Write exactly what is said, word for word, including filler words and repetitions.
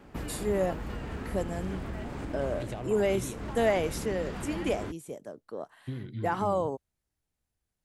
是可能呃，因为对是经典一些的歌，嗯嗯，然后